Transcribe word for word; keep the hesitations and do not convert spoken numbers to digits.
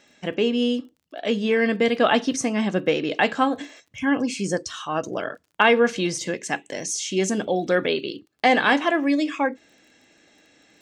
I had a baby a year and a bit ago. I keep saying I have a baby. I call it, apparently she's a toddler. I refuse to accept this. She is an older baby. And I've had a really hard